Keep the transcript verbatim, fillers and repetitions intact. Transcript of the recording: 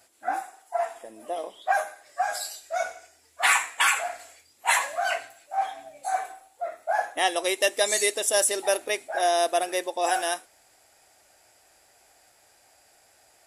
Ha? Ganda oh. Yan, located kami dito sa Silver Creek, uh, Barangay Bukohan ha.